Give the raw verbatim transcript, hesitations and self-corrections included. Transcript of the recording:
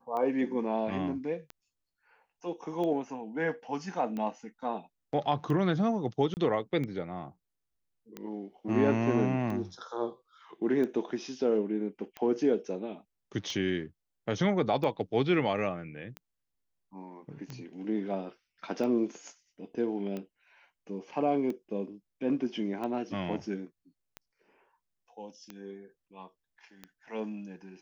아이비구나 했는데 또 그거 보면서 왜 버즈가 안 나왔을까? 어, 아, 그러네. 생각해보니까 버즈도 락밴드잖아. 어, 우리한테는 음. 그, 우리는 또 그 시절 우리는 또 버즈였잖아. 그치. 야, 생각해보니까 나도 아까 버즈를 말을 안 했네. 어, 그치. 우리가 가장 어떻게 보면 또 사랑했던 밴드 중에 하나지. 어. 버즈. 버즈 막 그 그런 애들